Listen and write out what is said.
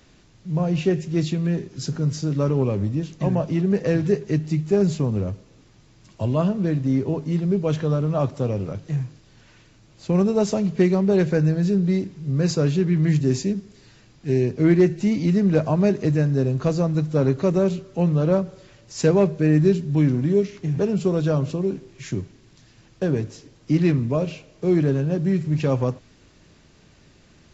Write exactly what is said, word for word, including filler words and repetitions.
maişet geçimi sıkıntıları olabilir. Evet. Ama ilmi elde ettikten sonra Allah'ın verdiği o ilmi başkalarına aktararak. Evet. Sonunda da sanki Peygamber Efendimizin bir mesajı, bir müjdesi, e, öğrettiği ilimle amel edenlerin kazandıkları kadar onlara sevap verilir buyruluyor. Evet. Benim soracağım soru şu. Evet, ilim var, öğrenene büyük mükafat.